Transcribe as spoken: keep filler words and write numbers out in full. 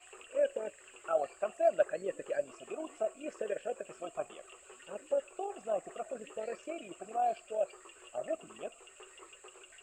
Это. А вот в конце, наконец-таки, они соберутся и совершат таки свой побег. А потом, знаете, проходит пара серий и понимаю, что... А вот и нет.